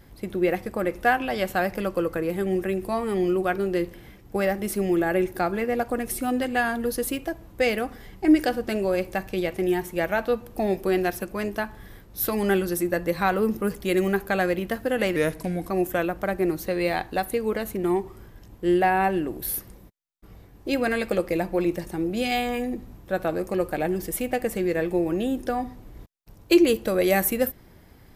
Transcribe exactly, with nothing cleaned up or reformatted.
Si tuvieras que conectarla, ya sabes que lo colocarías en un rincón, en un lugar donde puedas disimular el cable de la conexión de la lucecita, pero en mi caso tengo estas que ya tenía hacía rato. Como pueden darse cuenta, son unas lucecitas de Halloween, pues tienen unas calaveritas, pero la idea es como camuflarlas para que no se vea la figura, sino la luz. Y bueno, le coloqué las bolitas también, tratando de colocar las lucecitas, que se viera algo bonito. Y listo, bellas, así de